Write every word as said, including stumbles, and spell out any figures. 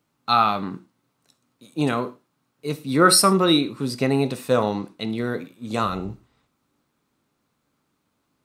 um, you know, if you're somebody who's getting into film and you're young,